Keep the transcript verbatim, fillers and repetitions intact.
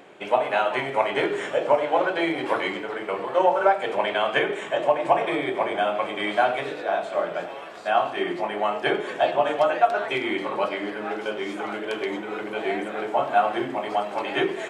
twenty now, do, twenty-two, and twenty, one of the do, twenty, twenty, go, go over the back, and twenty now, do, and twenty, twenty-two, twenty now, twenty-two, now get it, uh, sorry, but now, do, twenty-one, do, and twenty-one, and up, do, twenty-one, do, twenty-one, do, twenty-one, do, twenty-one, now, do, twenty-one, twenty-two.